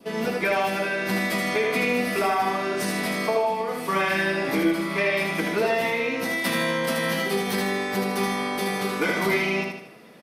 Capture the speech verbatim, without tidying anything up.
In the garden, picking flowers for a friend who came to play. The Queen